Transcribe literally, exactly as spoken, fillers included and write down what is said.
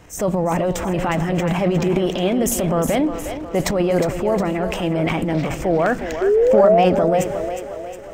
Silverado twenty-five hundred heavy duty and the Suburban. The Toyota four runner came in at number four. Ford made the list